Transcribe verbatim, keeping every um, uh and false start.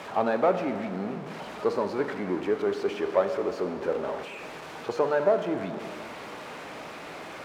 A najbardziej winni to są zwykli ludzie, to jesteście Państwo, to są internauci. To są najbardziej winni.